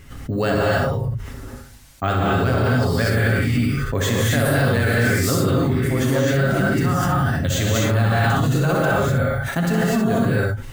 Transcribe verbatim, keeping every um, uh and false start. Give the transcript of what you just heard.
Well, I well very, for she felt very low before she had done any time, as she went down to the water, and to wonder